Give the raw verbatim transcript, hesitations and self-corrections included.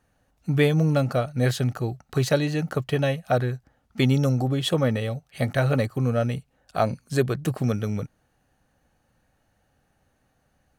बे मुंदांखा नेरसोनखौ फैसालिजों खोबथेनाय आरो बेनि नंगुबै समायनायाव हेंथा होनायखौ नुनानै आं जोबोद दुखु मोनदोंमोन।